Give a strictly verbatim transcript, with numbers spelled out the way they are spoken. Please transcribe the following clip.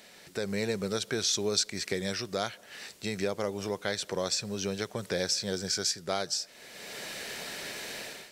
Também lembrando as pessoas que querem ajudar de enviar para alguns locais próximos de onde acontecem as necessidades.